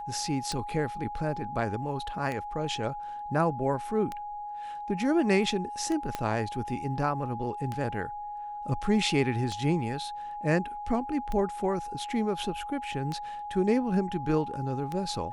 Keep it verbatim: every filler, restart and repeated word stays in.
The seeds so carefully planted by the Most High of Prussia now bore fruit. The German nation sympathized with the indomitable inventor, appreciated his genius, and promptly poured forth a stream of subscriptions to enable him to build another vessel.